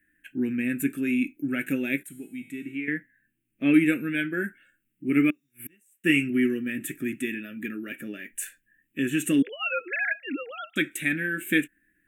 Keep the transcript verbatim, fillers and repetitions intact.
romantically recollect what we did here. Oh, you don't remember? What about this thing we romantically did and I'm going to recollect? It's just a lot of, like ten or fifteen